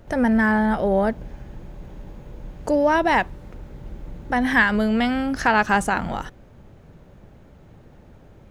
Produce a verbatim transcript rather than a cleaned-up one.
แต่มันนานแล้วนะโอ๊ตกูว่าแบบปัญหามึงแม่งคาราคาซังว่ะ